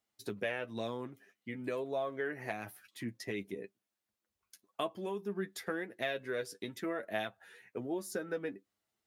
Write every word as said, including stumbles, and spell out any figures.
a bad loan, you no longer have to take it. Upload the return address into our app, and we'll send them an